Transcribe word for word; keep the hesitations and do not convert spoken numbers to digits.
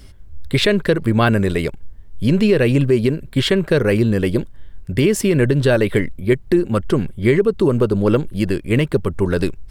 கிஷன்கர் விமான நிலையம் இந்திய ரயில்வேயின் கிஷன்கர் ரயில் நிலையம், தேசிய நெடுஞ்சாலைகள் எட்டு மற்றும் எழுபத்து ஒன்பது மூலம் இது இணைக்கப்பட்டுள்ளது.